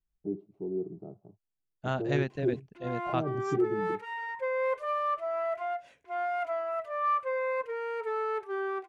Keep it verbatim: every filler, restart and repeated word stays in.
geçmiş oluyorum zaten. Ha, ben evet evet evet haklısın.